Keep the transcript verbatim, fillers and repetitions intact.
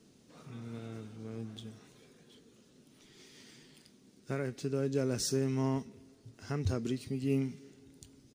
در ابتدای جلسه ما هم تبریک میگیم